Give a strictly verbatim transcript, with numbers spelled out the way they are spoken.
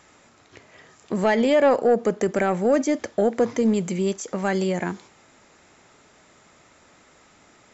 Валера опыты проводит, опыты медведь Валера.